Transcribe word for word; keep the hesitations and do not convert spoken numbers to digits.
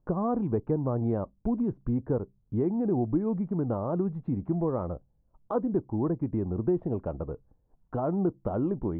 കാറിൽ വെക്കാൻ വാങ്ങിയ പുതിയ സ്പീക്കർ എങ്ങനെ ഉപയോഗിക്കുമെന്ന് ആലോചിച്ചിരിക്കുമ്പോഴാണ് അതിന്റെ കൂടെ കിട്ടിയ നിർദ്ദേശങ്ങൾ കണ്ടത്. കണ്ണ് തള്ളിപ്പോയി.